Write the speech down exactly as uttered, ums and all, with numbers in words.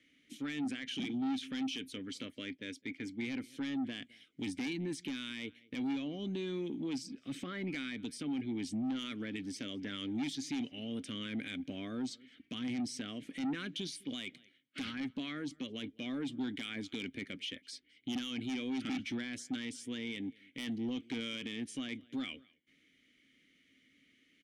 friends actually lose friendships over stuff like this, because we had a friend that was dating this guy that we all knew was a fine guy, but someone who was not ready to settle down. We used to see him all the time at bars by himself, and not just like dive bars, but like bars where guys go to pick up chicks, you know, and he'd always be dressed nicely and, and look good. And it's like, bro,